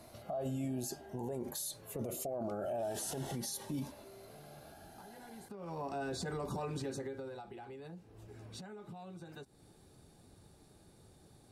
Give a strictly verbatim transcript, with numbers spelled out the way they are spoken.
I use links for the former, and I simply speak. ¿Alguien ha visto uh, Sherlock Holmes y el secreto de la pirámide? Sherlock Holmes and the